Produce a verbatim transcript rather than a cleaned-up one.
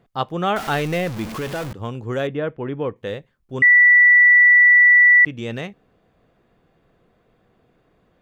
আপোনাৰ আইনে বিক্ৰেতাক ধন ঘূৰাই দিয়াৰ পৰিৱৰ্তে পুনৰ দিয়েনে?